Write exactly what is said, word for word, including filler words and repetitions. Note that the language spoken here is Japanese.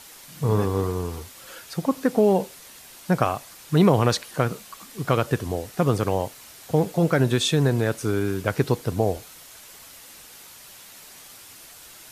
うんうん、そこってこうなんか今お話聞か伺ってても多分そのこ今回のじゅっしゅうねんのやつだけ撮っても